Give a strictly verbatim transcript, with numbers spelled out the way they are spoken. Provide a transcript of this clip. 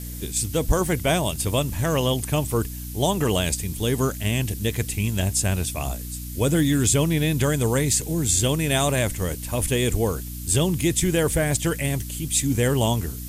It's the perfect balance of unparalleled comfort, longer-lasting flavor, and nicotine that satisfies. Whether you're zoning in during the race or zoning out after a tough day at work, Zone gets you there faster and keeps you there longer.